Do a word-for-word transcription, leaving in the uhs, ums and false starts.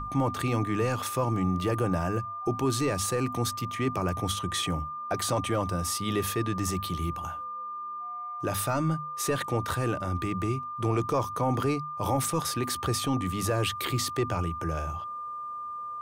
l'équipement triangulaire forme une diagonale opposée à celle constituée par la construction, accentuant ainsi l'effet de déséquilibre. La femme serre contre elle un bébé dont le corps cambré renforce l'expression du visage crispé par les pleurs.